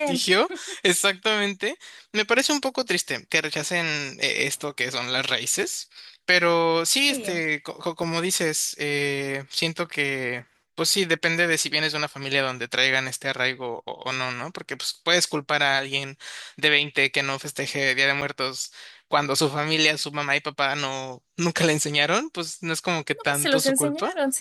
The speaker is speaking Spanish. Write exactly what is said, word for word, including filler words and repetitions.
prestigio, exactamente. Me parece un poco triste que rechacen eh, esto que son las raíces, pero sí, Sí, este, co- co- como dices, eh, siento que, pues sí, depende de si vienes de una familia donde traigan este arraigo o, o no, ¿no? Porque pues puedes culpar a alguien de veinte que no festeje Día de Muertos cuando su familia, su mamá y papá no, nunca le enseñaron, pues no es como que se tanto los su culpa. enseñaron.